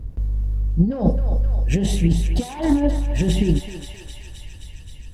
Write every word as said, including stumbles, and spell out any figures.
Non, je suis calme, je suis...